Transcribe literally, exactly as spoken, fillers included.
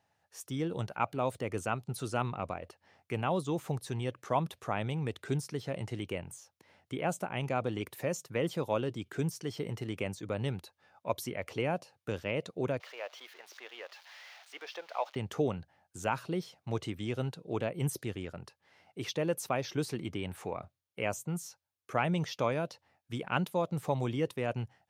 Stil und Ablauf der gesamten Zusammenarbeit. Genau so funktioniert Prompt Priming mit künstlicher Intelligenz. Die erste Eingabe legt fest, welche Rolle die künstliche Intelligenz übernimmt, ob sie erklärt, berät oder kreativ inspiriert. Sie bestimmt auch den Ton, sachlich, motivierend oder inspirierend. Ich stelle zwei Schlüsselideen vor. Erstens, Priming steuert, wie Antworten formuliert werden,